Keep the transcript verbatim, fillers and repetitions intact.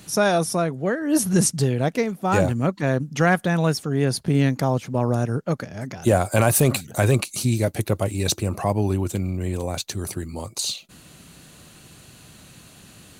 say, I was like, where is this dude? I can't find yeah. him. Okay. Draft analyst for E S P N, college football writer. Okay, I got it. Yeah, and I think I think he got picked up by E S P N probably within maybe the last two or three months.